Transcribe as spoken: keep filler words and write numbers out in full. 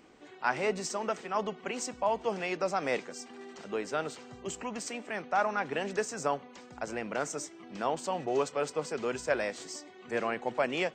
a reedição da final do principal torneio das Américas. Há dois anos, os clubes se enfrentaram na grande decisão. As lembranças não são boas para os torcedores celestes. Verón e companhia